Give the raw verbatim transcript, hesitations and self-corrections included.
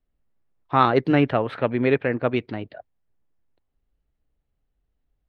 हाँ इतना ही था, उसका भी, मेरे फ्रेंड का भी इतना ही था।